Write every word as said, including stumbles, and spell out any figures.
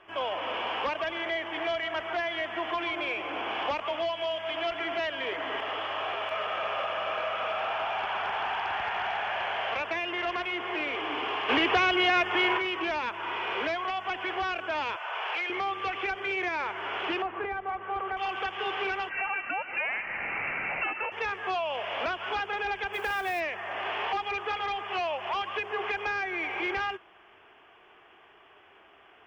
Guardaline, signori Mazzei e Zuccolini. Quarto uomo, signor Griselli. Fratelli romanisti, l'Italia ci invidia, l'Europa ci guarda, il mondo ci ammira. Dimostriamo ancora una volta a tutti la nostra campo, la squadra della capitale, popolo giallo-rosso, oggi più che mai in alto.